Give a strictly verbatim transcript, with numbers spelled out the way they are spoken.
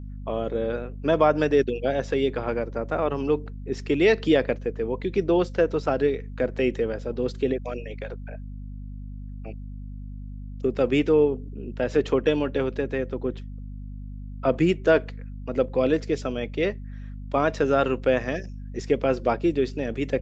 और अ, मैं बाद में दे दूंगा, ऐसा ये कहा करता था। और हम लोग इसके लिए किया करते थे वो, क्योंकि दोस्त है तो सारे करते ही थे वैसा, दोस्त के लिए कौन नहीं करता है। हाँ, तो तभी तो पैसे छोटे मोटे होते थे तो कुछ। अभी तक मतलब कॉलेज के समय के पांच हजार रुपए हैं इसके पास बाकी, जो इसने अभी तक